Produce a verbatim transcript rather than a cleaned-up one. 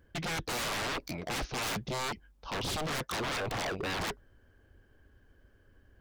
呢啲大佬唔該快啲，頭先喺九龍塘喎。